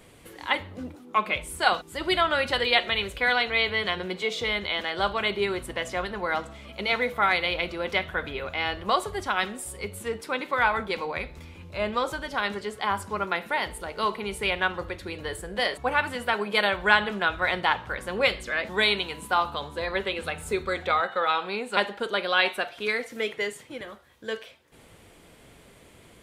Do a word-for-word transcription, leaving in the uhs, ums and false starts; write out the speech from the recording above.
I, okay, so, so if we don't know each other yet, my name is Caroline Raven, I'm a magician, and I love what I do, it's the best job in the world, and every Friday I do a deck review, and most of the times, it's a twenty-four hour giveaway, and most of the times I just ask one of my friends, like, oh, can you say a number between this and this? What happens is that we get a random number and that person wins, right? It's raining in Stockholm, so everything is like super dark around me, so I have to put like lights up here to make this, you know, look